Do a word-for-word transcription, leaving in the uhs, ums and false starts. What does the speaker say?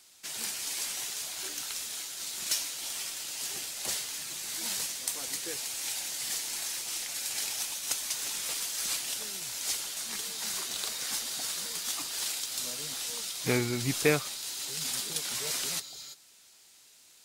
Le vipère.